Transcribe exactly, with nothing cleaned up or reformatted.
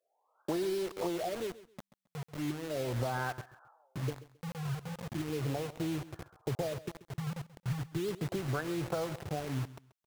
we we understand that the is mostly because we used to keep bringing folks from